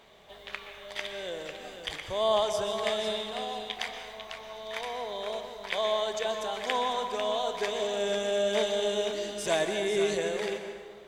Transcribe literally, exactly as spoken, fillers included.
باز لیلا حاجتمو داده ذریح